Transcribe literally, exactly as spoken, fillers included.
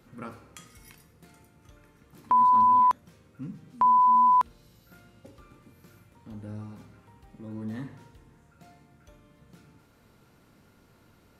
Berat. Hmm? Ada logonya.